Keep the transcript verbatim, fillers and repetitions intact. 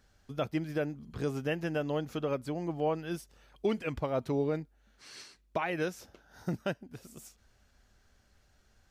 nachdem sie dann Präsidentin der neuen Föderation geworden ist und Imperatorin. Beides. Das ist